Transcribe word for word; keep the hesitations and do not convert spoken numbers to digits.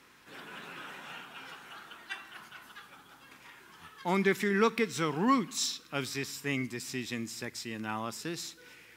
And if you look at the roots of this thing, decision sexy analysis,